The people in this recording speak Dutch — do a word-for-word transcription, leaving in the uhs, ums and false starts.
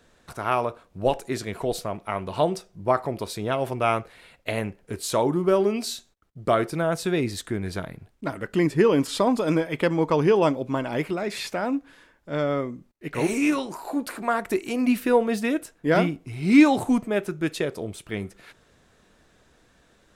te halen. Wat is er in godsnaam aan de hand? Waar komt dat signaal vandaan? En het zouden wel eens buitenaardse wezens kunnen zijn. Nou, dat klinkt heel interessant. En uh, ik heb hem ook al heel lang op mijn eigen lijstje staan. Uh, ik hoop... Heel goed gemaakte indie-film is dit. Ja? Die heel goed met het budget omspringt.